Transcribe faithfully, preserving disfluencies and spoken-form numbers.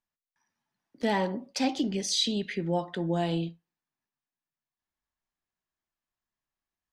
Then, taking his sheep he walked away.